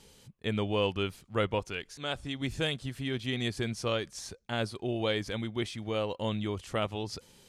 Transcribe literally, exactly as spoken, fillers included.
in the world of robotics. Matthew, we thank you for your genius insights as always, and we wish you well on your travels.